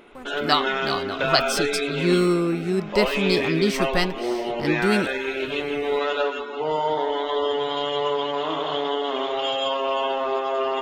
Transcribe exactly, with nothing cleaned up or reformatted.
No, no, no, that's it. You you definitely unleash your pen and doing